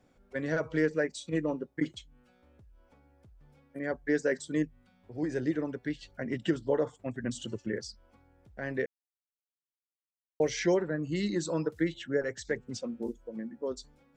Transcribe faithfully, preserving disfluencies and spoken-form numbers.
when you have players like Sunil on the pitch, when you have players like Sunil, who is a leader on the pitch, and it gives a lot of confidence to the players. And for sure, when he is on the pitch, we are expecting some goals from him, because